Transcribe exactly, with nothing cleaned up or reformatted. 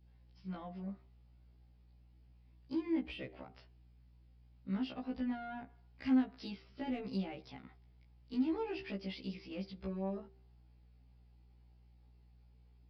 Znowu. Inny przykład. Masz ochotę na kanapki z serem i jajkiem. I nie możesz przecież ich zjeść, bo